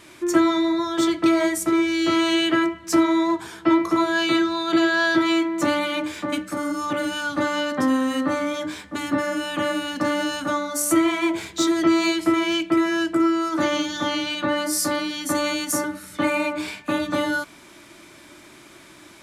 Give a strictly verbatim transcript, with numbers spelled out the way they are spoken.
Tant je gaspille le temps en croyant l'arrêter, et pour le retenir, même le devancer, je n'ai fait que courir et me suis essoufflée. Ignore